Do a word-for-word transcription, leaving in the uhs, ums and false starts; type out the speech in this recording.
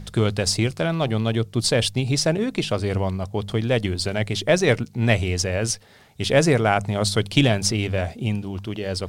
költesz hirtelen, nagyon nagyot tudsz esni, hiszen ők is azért vannak ott, hogy legyőzzenek, és ezért nehéz ez, és ezért látni azt, hogy kilenc éve indult ugye ez a